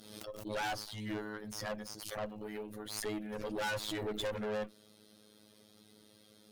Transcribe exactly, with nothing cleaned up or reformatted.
last year, and sadness is probably overstated, but last year with Kevin Durant